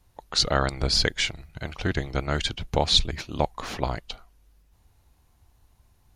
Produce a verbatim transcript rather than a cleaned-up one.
Books are in this section, including the noted Bosley Lock Flight.